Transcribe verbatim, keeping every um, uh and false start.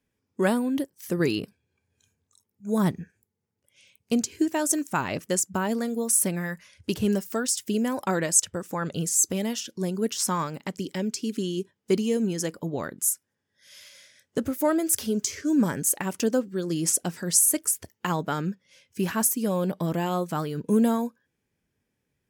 Round three. One. In two thousand five, this bilingual singer became the first female artist to perform a Spanish-language song at the M T V Video Music Awards. The performance came two months after the release of her sixth album, Fijación Oral Volume one,